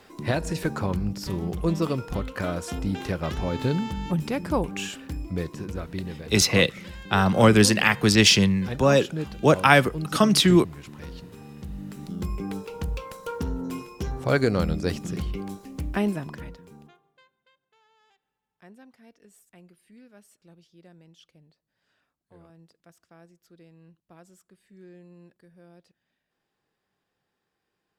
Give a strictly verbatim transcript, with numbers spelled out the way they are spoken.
Herzlich willkommen zu unserem Podcast Die Therapeutin und der Coach mit Sabine Wendt is hit um, or there's an acquisition. But what I've come to... Folge neunundsechzig. Einsamkeit. Einsamkeit ist ein Gefühl, was, glaube ich, jeder Mensch kennt. Und was quasi zu den Basisgefühlen gehört.